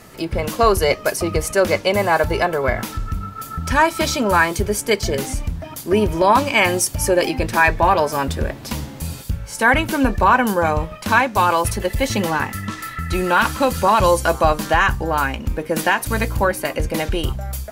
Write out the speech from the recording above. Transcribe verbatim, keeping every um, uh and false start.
You can close it, but so you can still get in and out of the underwear. Tie fishing line to the stitches. Leave long ends so that you can tie bottles onto it. Starting from the bottom row, tie bottles to the fishing line. Do not put bottles above that line because that's where the corset is going to be.